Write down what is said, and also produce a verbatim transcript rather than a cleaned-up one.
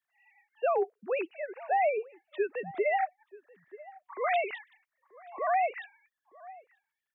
So we can say to the deaf, grace, grace.